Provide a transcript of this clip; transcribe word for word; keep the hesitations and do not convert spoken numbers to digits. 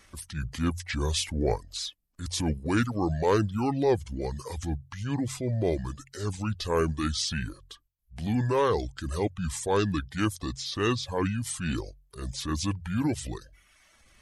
If you give just once, it's a way to remind your loved one of a beautiful moment every time they see it. Blue Nile can help you find the gift that says how you feel and says it beautifully.